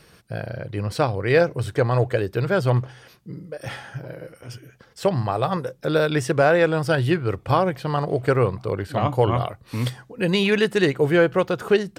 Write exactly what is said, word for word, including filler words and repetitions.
eh, dinosaurier. Och så kan man åka dit ungefär som eh, Sommarland eller Liseberg eller en sån här djurpark som man åker runt och liksom ja, kollar. Ja. Mm. Och den är ju lite lik, och vi har ju pratat skit